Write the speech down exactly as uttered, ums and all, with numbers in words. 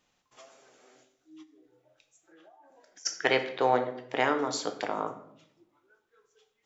скриптонит прямо с утра